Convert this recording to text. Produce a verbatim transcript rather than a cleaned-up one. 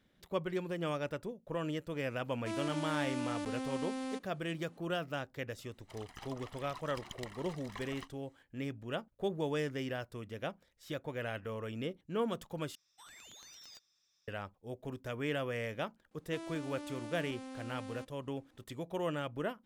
Twambĩrĩria muthenya wa gatatu kuronanie tugethamba maitho na maĩ ma mbura tondu ikambĩrĩria kura thaa kenda cia ũtukũ. Koguo tugakora rũkũngũ rũhumbĩrĩtwo nĩ mbura, koguo wethe iratũ njega cia kũgera ndoro-inĩ, no matukũ macio ũkũruta wĩra wega ũtekwĩgwatia ũrugarĩ kana mbura tondu tũtigũkorwo na mbura